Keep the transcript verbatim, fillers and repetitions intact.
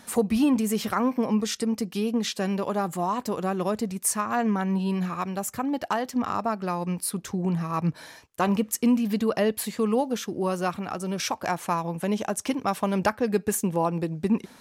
Phobien, die sich ranken um bestimmte Gegenstände oder Worte oder Leute, die Zahlenmanien haben. Das kann mit altem Aberglauben zu tun haben. Dann gibt's individuell psychologische Ursachen, also eine Schockerfahrung. Wenn ich als Kind mal von einem Dackel gebissen worden bin, bin